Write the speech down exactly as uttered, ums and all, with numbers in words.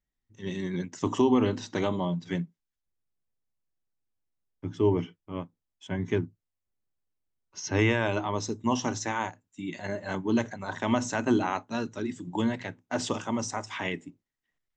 يعني انت في اكتوبر ولا انت في التجمع ولا انت فين؟ في اكتوبر، اه. عشان كده. بس هي لا، بس اتناشر ساعة دي، انا انا بقول لك، انا خمس ساعات اللي قعدتها الطريق في الجونة كانت اسوأ خمس ساعات في حياتي.